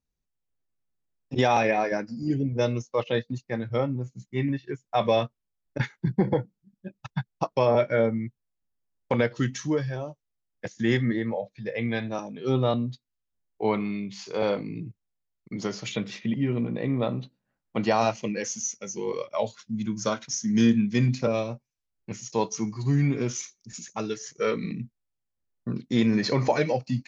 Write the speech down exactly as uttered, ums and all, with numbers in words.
Ja, ja, ja, die Iren werden es wahrscheinlich nicht gerne hören, dass es ähnlich ist, aber, aber ähm, von der Kultur her, es leben eben auch viele Engländer in Irland und ähm, selbstverständlich viele Iren in England. Und ja, von es ist also auch, wie du gesagt hast, die milden Winter, dass es dort so grün ist, das ist alles ähm, ähnlich. Und vor allem auch die